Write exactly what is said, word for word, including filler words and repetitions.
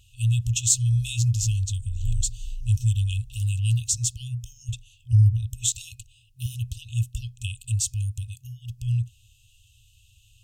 and they produced some amazing designs over the years, including an Annie Lennox-inspired board, a Robert Le Pouce deck, and a plenty of pop deck inspired by the old Bon